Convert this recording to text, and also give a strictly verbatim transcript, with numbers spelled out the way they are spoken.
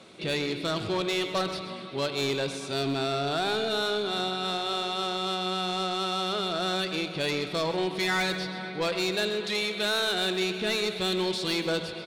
كيف خلقت وإلى السماء كيف رفعت وإلى الجبال كيف نصبت